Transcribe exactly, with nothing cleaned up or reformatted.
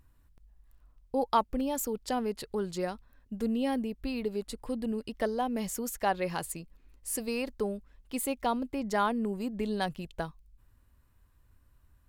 ਉਹ ਆਪਣੀਆਂ ਸੋਚਾਂ ਵਿਚ ਉਲਝਿਆ, ਦੁਨੀਆਂ ਦੀ ਭੀੜ ਵਿਚ ਖੁਦ ਨੂੰ ਇਕੱਲਾ ਮਹਿਸੂਸ ਕਰ ਰਿਹਾ ਸੀ, ਸਵੇਰ ਤੋਂ ਕਿਸੇ ਕੰਮ ਤੇ ਜਾਣ ਨੂੰ ਵੀ ਦਿਲ ਨਾ ਕੀਤਾ.